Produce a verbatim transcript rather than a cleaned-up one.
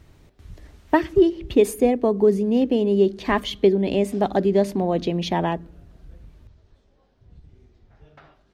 وقتی هیپستر با گزینه بین یک کفش بدون اسم و آدیداس مواجه می شود.